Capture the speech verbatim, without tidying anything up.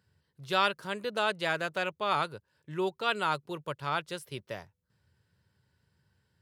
झारखंड दा जैदातर भाग लौह्‌का नागपुर पठार च स्थित ऐ।